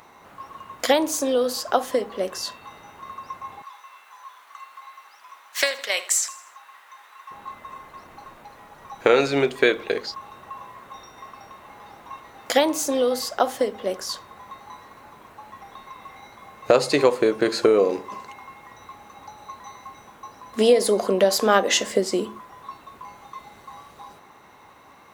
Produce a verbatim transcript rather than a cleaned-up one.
Grenzenlos auf Filmplex. Filmplex. Hören Sie mit Filmplex. Grenzenlos auf Filmplex. Lass dich auf Filmplex hören. Wir suchen das Magische für Sie.